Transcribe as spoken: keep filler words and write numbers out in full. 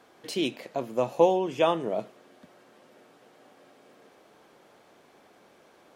Critique of the whole genre.